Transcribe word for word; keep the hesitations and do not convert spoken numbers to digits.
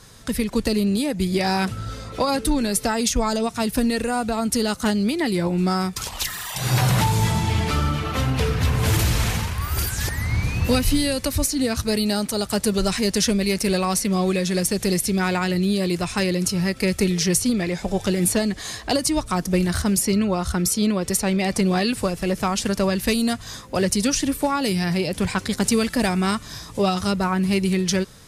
في الكتل النيابية. وتونس تعيش على وقع الفن الرابع انطلاقا من اليوم. وفي تفاصيل أخبارنا، انطلقت بضاحية الشمالية للعاصمة أولى جلسات الاستماع العلنية لضحايا الانتهاكات الجسيمة لحقوق الإنسان التي وقعت بين خمس وخمسين وتسعمائة وألف وثلاث عشرة وألفين، والتي تشرف عليها هيئة الحقيقة والكرامة. وغاب عن هذه الجلسة